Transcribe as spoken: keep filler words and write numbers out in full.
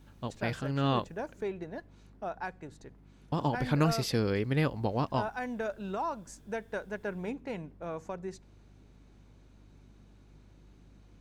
ออกไปข้างนอกว่าออกไปข้างนอกเฉยๆไม่ได้บอกว่าออก and logs that that are maintained for this